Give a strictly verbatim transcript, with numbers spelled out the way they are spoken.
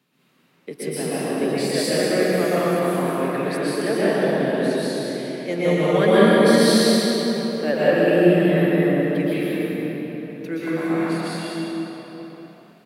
It's about being separate from our Father, because the devil knows in the oneness that we give you through Christ.